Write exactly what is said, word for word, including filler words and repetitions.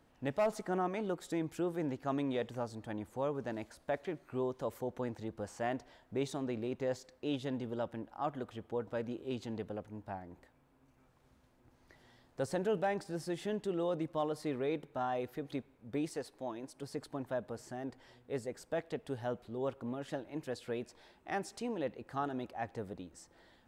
Nepal's economy looks to improve in the coming year two thousand twenty-four with an expected growth of four point three percent based on the latest Asian Development Outlook report by the Asian Development Bank. The central bank's decision to lower the policy rate by fifty basis points to six point five percent is expected to help lower commercial interest rates and stimulate economic activities.